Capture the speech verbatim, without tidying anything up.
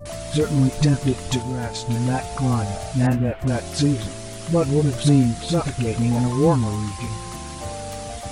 Certainly tempted to rest in that climate and at that season, but would have seemed suffocating in a warmer region.